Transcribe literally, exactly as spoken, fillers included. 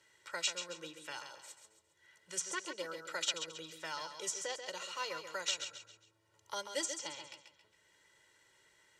pressure relief valve. The secondary pressure relief valve is set at a higher pressure. On this tank,